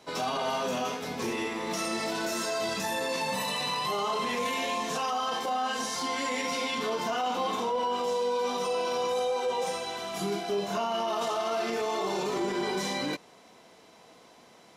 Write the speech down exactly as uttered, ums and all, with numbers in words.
と通う